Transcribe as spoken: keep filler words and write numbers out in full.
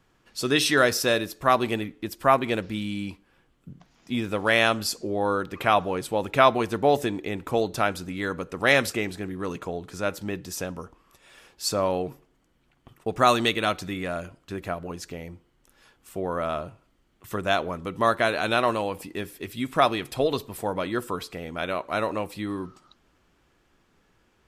So this year I said it's probably going to it's probably going to be either the Rams or the Cowboys. Well, the Cowboys, they're both in, in cold times of the year, but the Rams game is going to be really cold because that's mid-December. So we'll probably make it out to the uh, to the Cowboys game for uh, for that one. But Mark, I, and I don't know if if if you probably have told us before about your first game. I don't I don't know if you